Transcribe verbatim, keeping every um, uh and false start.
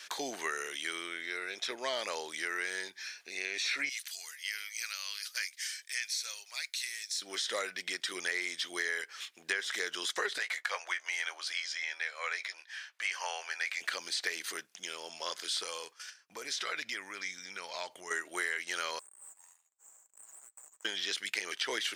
Vancouver, you're, you're in Toronto, you're in, you're in Shreveport, you're, you know, like, and so my kids were starting to get to an age where their schedules, first they could come with me and it was easy, and they, or they can be home and they can come and stay for, you know, a month or so, but it started to get really, you know, awkward where, you know, and it just became a choice for